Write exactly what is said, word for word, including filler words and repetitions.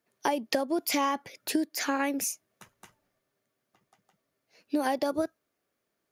I double tap two times. No, I double